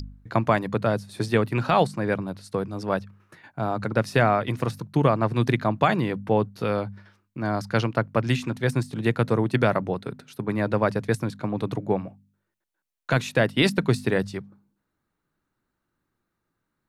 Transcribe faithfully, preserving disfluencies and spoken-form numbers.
компании пытаются все сделать in-house, наверное, это стоит назвать, когда вся инфраструктура, она внутри компании под, скажем так, под личной ответственностью людей, которые у тебя работают, чтобы не отдавать ответственность кому-то другому. Как считаете, есть такой стереотип?